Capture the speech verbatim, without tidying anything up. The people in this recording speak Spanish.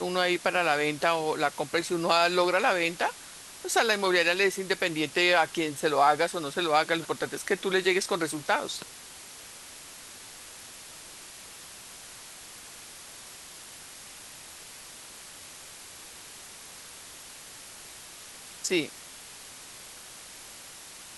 uno ahí para la venta o la compra, y si uno logra la venta, pues a la inmobiliaria le es independiente a quien se lo hagas o no se lo hagas, lo importante es que tú le llegues con resultados. Sí.